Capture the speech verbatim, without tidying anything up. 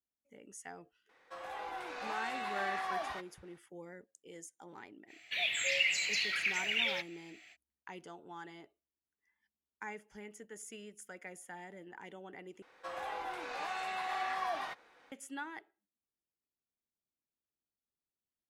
thing. So my word for twenty twenty-four is alignment. If it's not in alignment, I don't want it. I've planted the seeds, like I said, and I don't want anything. It's not